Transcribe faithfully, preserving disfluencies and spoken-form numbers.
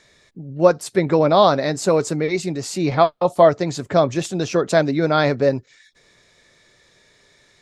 what's been going on. And so it's amazing to see how far things have come just in the short time that you and I have been